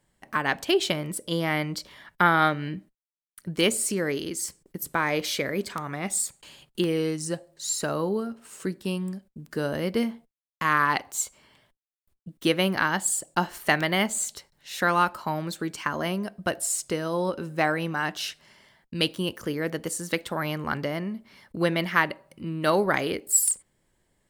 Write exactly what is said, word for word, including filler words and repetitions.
adaptations. And um, this series, it's by Sherry Thomas, is so freaking good at giving us a feminist Sherlock Holmes retelling, but still very much making it clear that this is Victorian London. Women had no rights.